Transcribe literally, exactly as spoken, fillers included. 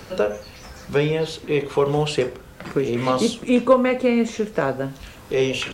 Vem esse, é que forma um cepo. E, e como é que é enxertada? É enxertada.